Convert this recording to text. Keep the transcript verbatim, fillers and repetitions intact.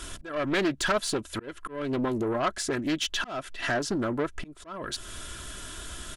There are many tufts of thrift growing among the rocks, and each tuft has a number of pink flowers.